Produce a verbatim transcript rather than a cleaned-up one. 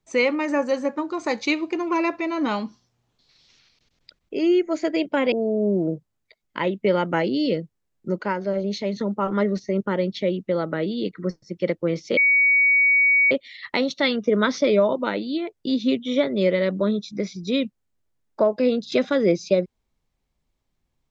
ser, mas às vezes é tão cansativo que não vale a pena, não. E você tem parente aí pela Bahia? No caso, a gente está em São Paulo, mas você tem parente aí pela Bahia que você queira conhecer? A gente está entre Maceió, Bahia e Rio de Janeiro. Era bom a gente decidir qual que a gente ia fazer. Se ia